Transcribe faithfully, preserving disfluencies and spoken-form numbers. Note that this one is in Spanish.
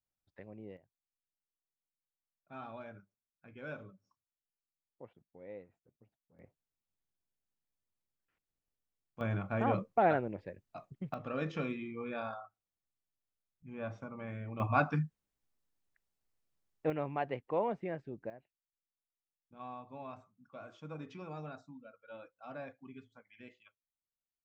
No tengo ni idea. Ah, bueno, hay que verlo. Por supuesto, por supuesto. Bueno, Ah, Jairo, va a- ganando uno cero. a- aprovecho y voy a, y voy a hacerme unos mates. Unos mates con o sin azúcar. No, ¿cómo vas? Yo de chico tomaba con azúcar, pero ahora descubrí que es un sacrilegio.